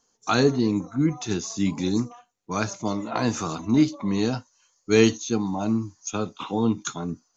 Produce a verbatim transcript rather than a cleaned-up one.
All den Gütesiegeln weiß man einfach nicht mehr, welchem man vertrauen kann.